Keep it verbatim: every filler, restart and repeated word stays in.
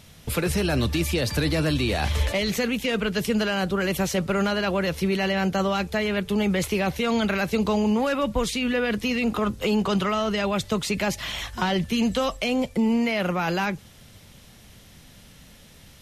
Ofrece la noticia estrella del día. El Servicio de Protección de la Naturaleza Seprona de la Guardia Civil ha levantado acta y ha abierto una investigación en relación con un nuevo posible vertido incontrolado de aguas tóxicas al Tinto en Nerva. La